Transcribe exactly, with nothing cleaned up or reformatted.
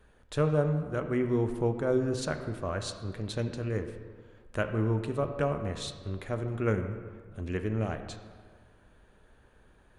Tell them that we will forego the sacrifice and consent to live, that we will give up darkness and cavern gloom and live in light.